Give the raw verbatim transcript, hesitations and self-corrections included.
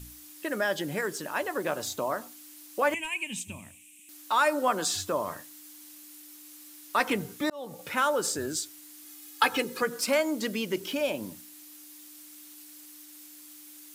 You can imagine Herod said, I never got a star. Why didn't I get a star? I want a star. I can build palaces. I can pretend to be the king.